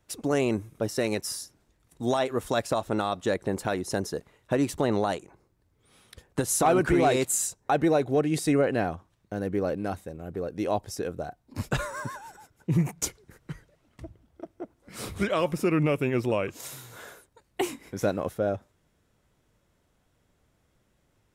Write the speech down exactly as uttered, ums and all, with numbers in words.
explain by saying it's light reflects off an object and it's how you sense it. How do you explain light? The sun I would creates... Be like, I'd be like, what do you see right now? And they'd be like, nothing. And I'd be like, the opposite of that. The opposite of nothing is light. Is that not fair?